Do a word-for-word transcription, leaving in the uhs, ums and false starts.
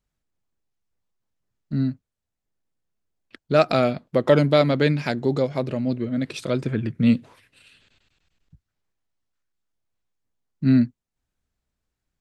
امم. لا، آه، بقارن بقى ما بين حجوجة وحضرموت بما انك اشتغلت في الاتنين. امم.